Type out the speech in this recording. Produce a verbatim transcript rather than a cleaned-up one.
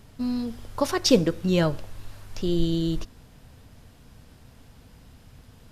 Ừm, có phát triển được nhiều thì